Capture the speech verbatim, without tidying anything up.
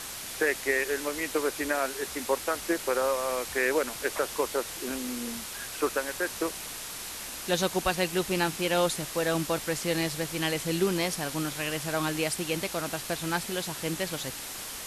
sé que el movimiento vecinal es importante para que, bueno, estas cosas mmm, surtan efecto. Los ocupas del club financiero se fueron por presiones vecinales el lunes. Algunos regresaron al día siguiente con otras personas y los agentes los